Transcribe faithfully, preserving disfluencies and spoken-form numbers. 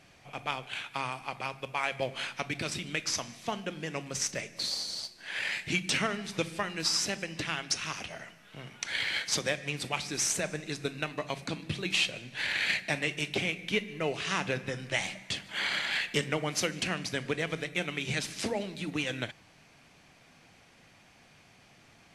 about, uh, about the Bible uh, because he makes some fundamental mistakes. He turns the furnace seven times hotter. So that means, watch this, seven is the number of completion, and it, it can't get no hotter than that. In no uncertain terms, then whatever the enemy has thrown you in,